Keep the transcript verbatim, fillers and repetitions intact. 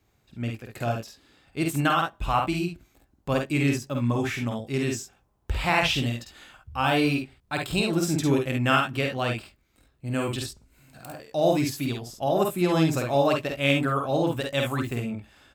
make the cut. It's not poppy, but it is emotional. It is passionate. I I can't listen to it and not get like, you know, just uh, all these feels, all the feelings, like all like the anger, all of the everything